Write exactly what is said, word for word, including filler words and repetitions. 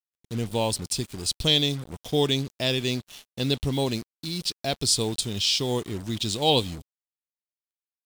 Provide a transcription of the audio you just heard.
It involves meticulous planning, recording, editing, and then promoting each episode to ensure it reaches all of you.